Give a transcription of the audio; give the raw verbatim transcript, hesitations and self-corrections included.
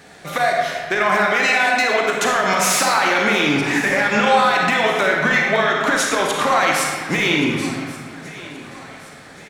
In fact, they don't have any idea what the term Messiah means. They have no idea what the Greek word Christos, Christ, means.